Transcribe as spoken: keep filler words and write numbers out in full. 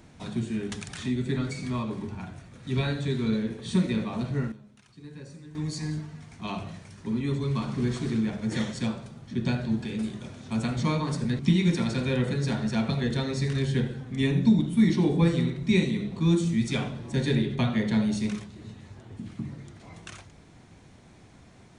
啊，就是是一个非常奇妙的舞台。一般这个盛典完了事儿呢，今天在新闻中心啊，我们乐婚吧特别设计了两个奖项，是单独给你的啊。咱们稍微往前面，第一个奖项在这儿分享一下，颁给张艺兴的是年度最受欢迎电影歌曲奖，在这里颁给张艺兴。